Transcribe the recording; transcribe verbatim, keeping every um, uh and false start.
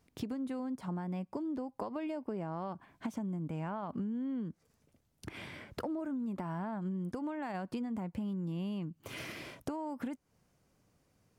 기분 좋은 저만의 꿈도 꿔보려고요 하셨는데요. 음, 또 모릅니다. 음, 또 몰라요. 뛰는 달팽이님. 또 그렇